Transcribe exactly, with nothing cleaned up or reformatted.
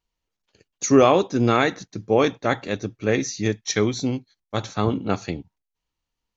Throughout the night the boy dug at the place he had chosen, but found nothing.